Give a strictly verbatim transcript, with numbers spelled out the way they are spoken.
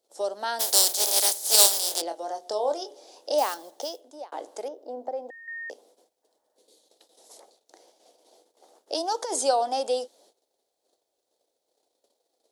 formando generazioni di lavoratori e anche di altri imprenditori. E in occasione dei